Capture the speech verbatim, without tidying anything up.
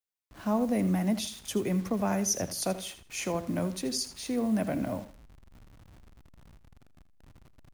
How they managed to improvise at such short notice, she'll never know.